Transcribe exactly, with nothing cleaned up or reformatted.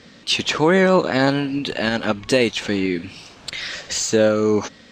tutorial and an update for you. So